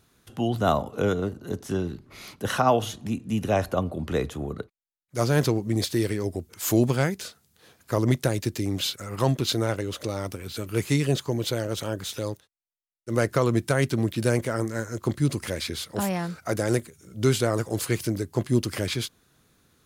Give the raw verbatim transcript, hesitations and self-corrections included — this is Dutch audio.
Nou, uh, het, uh, de chaos die, die dreigt dan compleet te worden. Daar zijn ze op het ministerie ook op voorbereid. Calamiteitenteams, rampenscenario's klaar. Er is een regeringscommissaris aangesteld. En bij calamiteiten moet je denken aan, aan computercrashes. Of oh ja. uiteindelijk dusdanig ontwrichtende computercrashes.